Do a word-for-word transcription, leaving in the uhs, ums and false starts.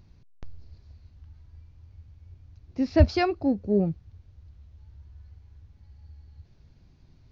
ты совсем ку ку